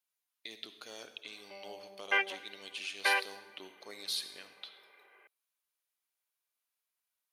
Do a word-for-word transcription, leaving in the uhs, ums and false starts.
Educar em um novo paradigma de gestão do conhecimento.